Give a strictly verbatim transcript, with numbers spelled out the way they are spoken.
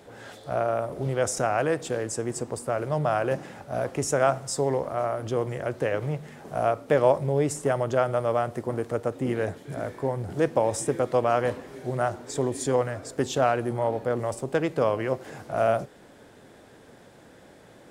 Uh, universale, cioè il servizio postale normale, uh, che sarà solo a giorni alterni, uh, però noi stiamo già andando avanti con le trattative uh, con le poste per trovare una soluzione speciale di nuovo per il nostro territorio. Uh,